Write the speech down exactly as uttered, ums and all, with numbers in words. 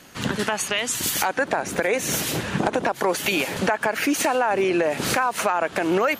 Atâta stres? Atâta stres, atâta prostie. Dacă ar fi salariile ca afară, că noi